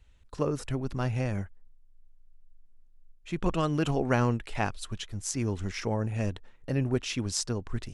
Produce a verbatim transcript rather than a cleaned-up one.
clothed her with my hair. She put on little round caps which concealed her shorn head, and in which she was still pretty.